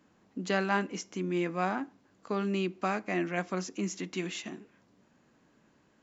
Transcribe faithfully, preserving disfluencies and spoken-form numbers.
Jalan Istimewa, Colney Park and Raffles Institution.